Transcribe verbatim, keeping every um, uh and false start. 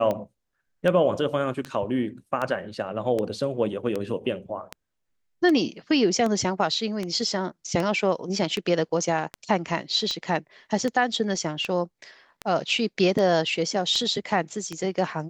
要不要往这个方向去考虑发展一下，然后我的生活也会有所变化。那你会有这样的想法，是因为你是想想要说你想去别的国家看看试试看，还是单纯的想说，呃，去别的学校试试看自己这个行